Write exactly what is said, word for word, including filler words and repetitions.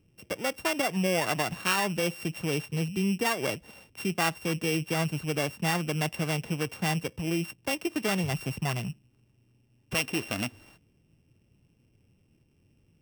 But let's find out more about how this situation is being dealt with. Chief Officer Dave Jones is with us now with the Metro Vancouver Transit Police. Thank you for joining us this morning. Thank you, Sonny.